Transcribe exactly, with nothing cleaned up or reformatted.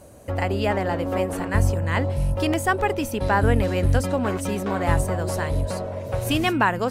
Secretaría de la Defensa Nacional, quienes han participado en eventos como el sismo de hace dos años. Sin embargo,